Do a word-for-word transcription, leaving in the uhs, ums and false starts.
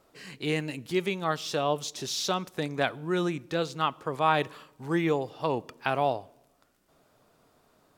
in giving ourselves to something that really does not provide real hope at all.